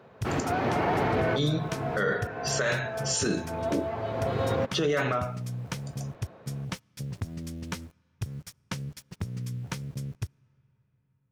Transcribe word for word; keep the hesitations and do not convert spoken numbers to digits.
一、二、三、四、五，这样吗？